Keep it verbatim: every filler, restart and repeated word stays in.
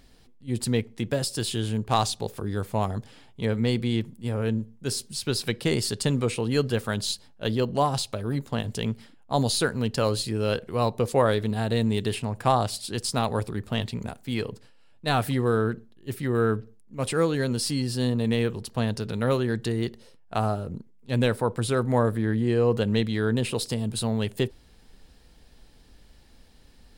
you to make the best decision possible for your farm. You know, maybe, you know, in this specific case, a ten bushel yield difference, a yield loss by replanting almost certainly tells you that, well, before I even add in the additional costs, it's not worth replanting that field. Now, if you were, if you were much earlier in the season and able to plant at an earlier date, um, and therefore preserve more of your yield, and maybe your initial stand was only fifty